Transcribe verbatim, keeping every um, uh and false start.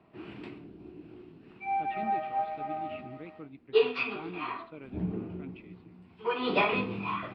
Facendo ciò stabilisce un record di precocità nella storia del volo francese.